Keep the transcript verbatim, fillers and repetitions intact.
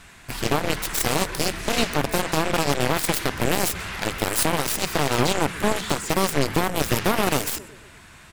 muy importante hombre de negocios japonés, alcanzó la cifra de uno punto tres millones de dólares.